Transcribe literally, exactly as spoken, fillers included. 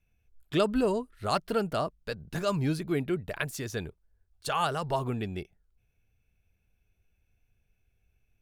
క్లబ్లో రాత్రంతా పెద్దగా మ్యూజిక్ వింటూ డాన్స్ చేసాను. చాలా బాగుండింది.